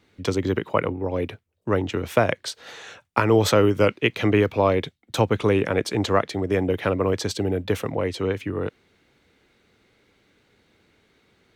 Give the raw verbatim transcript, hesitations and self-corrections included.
It does exhibit quite a wide range of effects. And also that it can be applied topically and it's interacting with the endocannabinoid system in a different way to if you were